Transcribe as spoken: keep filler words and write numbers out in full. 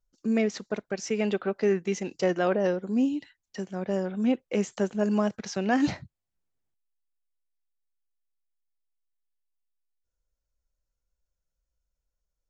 me super persiguen, yo creo que dicen, ya es la hora de dormir, ya es la hora de dormir, esta es la almohada personal.